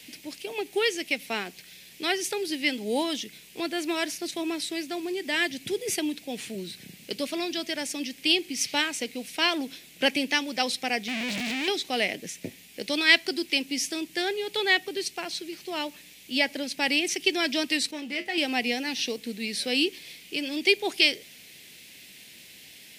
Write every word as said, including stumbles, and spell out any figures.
Porque uma coisa que é fato, nós estamos vivendo hoje uma das maiores transformações da humanidade. Tudo isso é muito confuso. Eu estou falando de alteração de tempo e espaço, é que eu falo para tentar mudar os paradigmas dos meus colegas. Eu estou na época do tempo instantâneo e eu estou na época do espaço virtual. E a transparência, que não adianta eu esconder, está aí, a Mariana achou tudo isso aí, e não tem porquê.